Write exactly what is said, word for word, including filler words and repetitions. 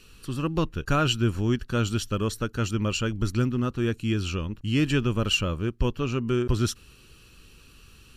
z roboty. Każdy wójt, każdy starosta, każdy marszałek, bez względu na to, jaki jest rząd, jedzie do Warszawy po to, żeby pozyskać